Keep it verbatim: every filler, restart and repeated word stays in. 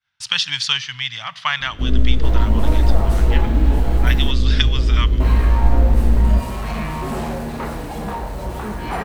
especially with social media, I'd find out where the people that I want to get to know are. Yeah. Like it was, it was. Um,